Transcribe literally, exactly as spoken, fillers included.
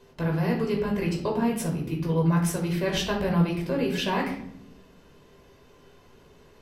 Prvé bude patriť obhajcovi titulu Maxovi Verstappenovi, ktorý však